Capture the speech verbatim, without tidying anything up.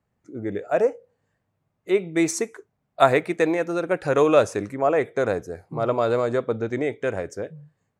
गेले. अरे एक बेसिक आहे की त्यांनी आता जर का ठरवलं असेल की मला एकटं राहायचंय, मला माझ्या माझ्या पद्धतीने एकटं राहायचंय,